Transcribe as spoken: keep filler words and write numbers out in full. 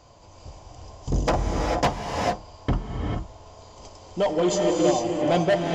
Not wasting it now, remember?